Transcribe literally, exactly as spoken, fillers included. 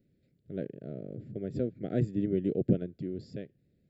like uh for myself, my eyes didn't really open until sec